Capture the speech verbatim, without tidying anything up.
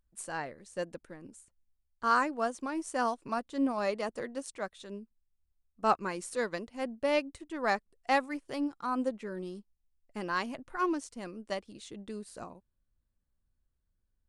"Sire," said the prince, "I was myself much annoyed at their destruction, but my servant had begged to direct everything on the journey, and I had promised him that he should do so."